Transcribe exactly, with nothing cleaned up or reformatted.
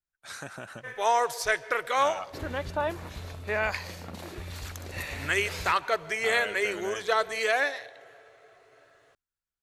Port sector को so next time yeah नई ताकत दी है, नई ऊर्जा दी है।